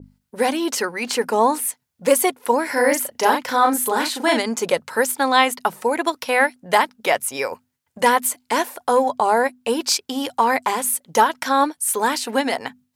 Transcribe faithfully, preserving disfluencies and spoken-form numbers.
Ready to reach your goals? Visit forhers.com slash women to get personalized, affordable care that gets you. That's F-O-R-H-E-R-S dot com slash women.